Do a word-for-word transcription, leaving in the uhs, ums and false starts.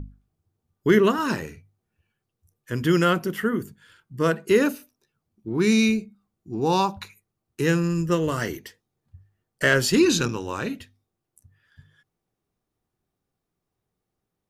we lie and do not the truth. But if we walk in the light, as he's in the light,